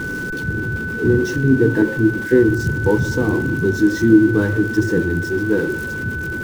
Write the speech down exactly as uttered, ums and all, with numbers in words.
Eventually, the Dutton prince of Sam was assumed by his descendants as well.